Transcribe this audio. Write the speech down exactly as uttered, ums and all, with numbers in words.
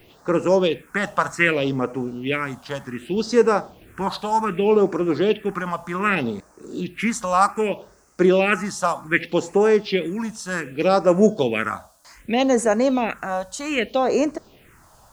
kroz ove pet parcela ima tu ja i četiri susjeda, pošto ove dole u produžetku prema Pilani čisto lako prilazi sa već postojeće ulice grada Vukovara. Mene zanima čiji je to interes